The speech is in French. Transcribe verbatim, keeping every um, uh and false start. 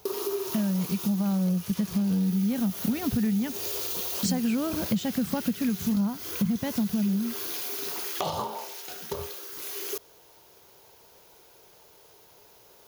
euh, et qu'on va euh, peut-être euh, lire. Oui, on peut le lire. Chaque jour et chaque fois que tu le pourras, répète en toi-même.